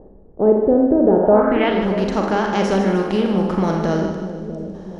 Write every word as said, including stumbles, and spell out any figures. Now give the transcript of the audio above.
অত্যন্ত দাঁতৰ পীড়াত ভুগি থকা এজন ৰোগীৰ মুখমণ্ডল